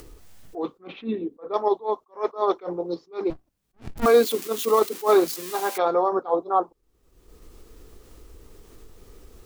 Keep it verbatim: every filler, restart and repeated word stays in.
وتمشيه. فده موضوع القرار ده كان بالنسبه لي كويس، وفي نفس الوقت كويس ان احنا كاهلاويه متعودين على